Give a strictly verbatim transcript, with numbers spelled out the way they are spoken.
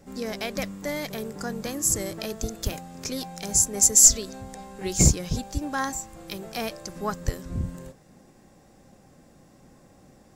Your adapter and condenser adding cap clip as necessary. Rinse your heating bath and add the water.